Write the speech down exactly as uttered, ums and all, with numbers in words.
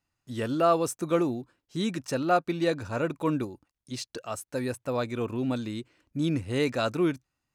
ಎಲ್ಲಾ ವಸ್ತುಗಳೂ ಹೀಗ್ ಚೆಲ್ಲಾಪಿಲ್ಲಿಯಾಗ್ ಹರಡ್ಕೊಂಡು ಇಷ್ಟ್ ಅಸ್ತವ್ಯಸ್ತವಾಗಿರೋ ರೂಮಲ್ಲಿ ನೀನ್ ಹೇಗಾದ್ರೂ ಇರ್ತೀಯ?